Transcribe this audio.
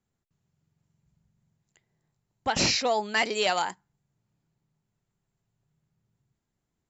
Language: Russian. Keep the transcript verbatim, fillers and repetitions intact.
пошел налево